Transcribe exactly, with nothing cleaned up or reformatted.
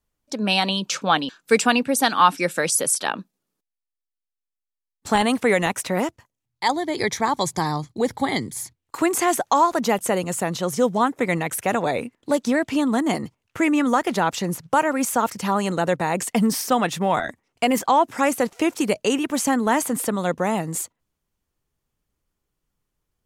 Manny twenty for twenty percent off your first system. Planning for your next trip? Elevate your travel style with Quince. Quince has all the jet-setting essentials you'll want for your next getaway, like European linen, premium luggage options, buttery soft Italian leather bags, and so much more. And is all priced at fifty to eighty percent less than similar brands.